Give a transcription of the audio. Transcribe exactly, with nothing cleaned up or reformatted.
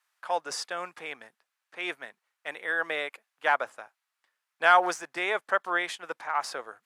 called the stone pavement, pavement in Aramaic Gabbatha. Now it was the day of preparation of the Passover,